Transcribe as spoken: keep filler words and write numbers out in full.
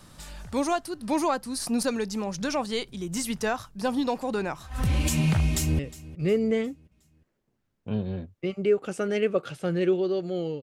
Bonjour à toutes, bonjour à tous, nous sommes le dimanche deux janvier, il est dix-huit heures, bienvenue dans Cours d'honneur. 年々、うんうん、年齢を重ねれば重ねるほども